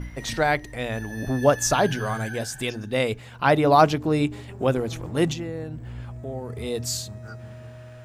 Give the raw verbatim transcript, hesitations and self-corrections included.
extract and what side you're on, I guess, at the end of the day. Ideologically, whether it's religion or it's